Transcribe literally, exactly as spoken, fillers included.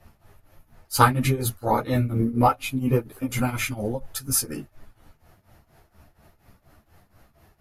Signages brought in the much-needed international look to the city.